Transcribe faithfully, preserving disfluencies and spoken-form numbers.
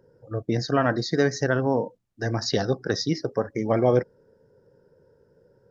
Lo pienso, lo analizo y debe ser algo demasiado preciso, porque igual va a haber